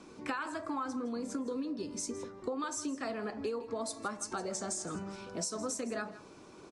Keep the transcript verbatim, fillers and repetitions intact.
Casa com as Mamães Sandominguense. Como assim, Cairana, eu posso participar dessa ação? É só você gravar